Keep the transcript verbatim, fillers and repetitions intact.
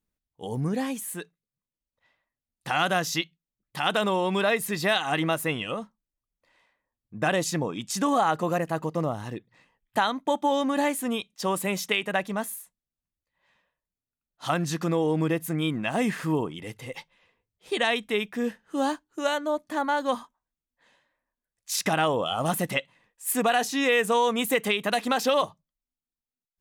オムライス。ただし、ただのオムライスじゃありませんよ。誰しも一度は憧れたことのあるタンポポオムライスに挑戦していただきます。半熟のオムレツにナイフを入れて開いていくふわふわの卵。力を合わせて素晴らしい映像を見せていただきましょう。